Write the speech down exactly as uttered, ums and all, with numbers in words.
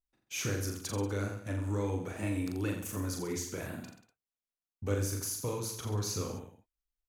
shreds of toga and robe hanging limp from his waistband. But his exposed torso